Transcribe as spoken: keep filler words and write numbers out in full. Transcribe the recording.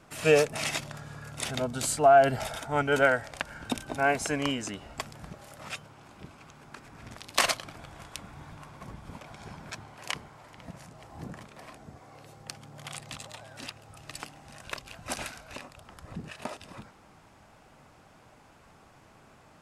fit. It'll just slide onto there nice and easy.